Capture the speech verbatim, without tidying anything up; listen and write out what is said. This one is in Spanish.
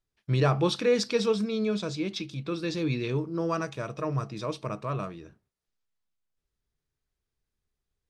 Mira, ¿vos crees que esos niños así de chiquitos de ese video no van a quedar traumatizados para toda la vida?